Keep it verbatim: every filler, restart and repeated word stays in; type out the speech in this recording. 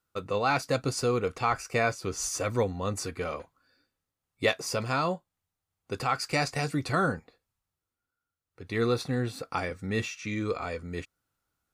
But the last episode of Toxcast was several months ago. Yet somehow, the Toxcast has returned. But dear listeners, I have missed you. I have missed